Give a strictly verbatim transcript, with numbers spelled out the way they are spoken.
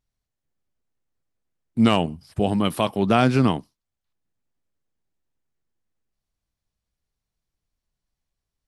Não, forma faculdade não.